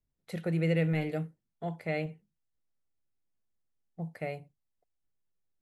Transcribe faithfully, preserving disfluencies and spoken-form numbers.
Cerco di vedere meglio. Ok, ok.